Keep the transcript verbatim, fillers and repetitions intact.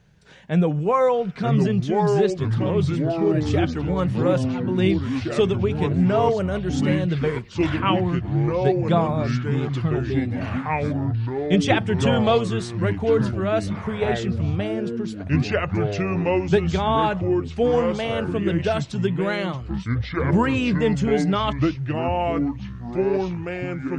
And the world comes the into world existence. Comes Moses recorded chapter one for us, I believe, so that we could know and understand the very power that God, the eternal being, has. In chapter two, Moses records for us creation from man's perspective. In chapter two, Moses that God formed man from the dust of the ground, breathed into his nostrils. That God formed man from